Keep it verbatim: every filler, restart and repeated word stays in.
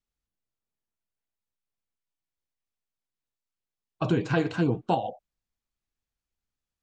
啊，对，它有它有报，